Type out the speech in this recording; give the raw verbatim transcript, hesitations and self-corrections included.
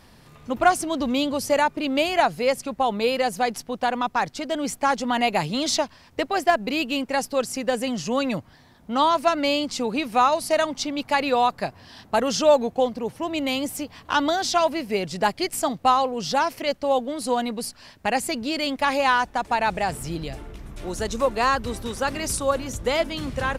No próximo domingo será a primeira vez que o Palmeiras vai disputar uma partida no estádio Mané Garrincha, depois da briga entre as torcidas em junho. Novamente, o rival será um time carioca. Para o jogo contra o Fluminense, a Mancha Alviverde daqui de São Paulo já fretou alguns ônibus para seguir em carreata para Brasília. Os advogados dos agressores devem entrar